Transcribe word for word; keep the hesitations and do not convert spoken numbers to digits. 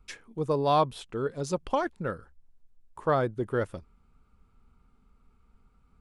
with a lobster as a partner," cried the Gryphon.